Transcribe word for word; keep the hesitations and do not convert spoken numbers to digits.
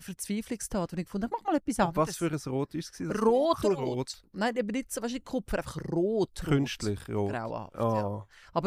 Verzweiflungstat. Und ich fand, mach mal etwas anderes. Was für ein Rot war es? Rot, rot. Nein, eben nicht so, weißt du, Kupfer, einfach rot. Künstlich rot. Grauenhaft, ah. ja. Aber